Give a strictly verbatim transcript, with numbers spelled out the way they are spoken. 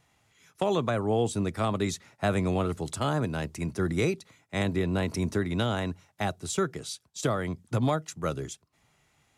followed by roles in the comedies Having a Wonderful Time in nineteen thirty-eight and in nineteen thirty-nine At the Circus, starring the Marx Brothers.